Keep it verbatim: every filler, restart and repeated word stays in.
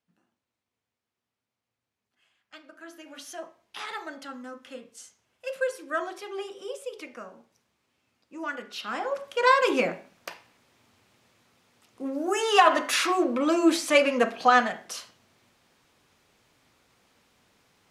And because they were so adamant on no kids, it was relatively easy to go. You want a child? Get out of here. We are the true blues saving the planet.